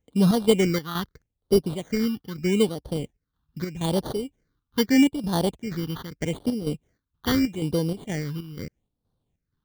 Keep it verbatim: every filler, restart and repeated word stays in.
مہذب اللغات ایک یقین اردو لغت ہے جو بھارت سے حکومت بھارت کی زیر سرپرستی میں کئی جلدوں میں شائع ہوئی ہے۔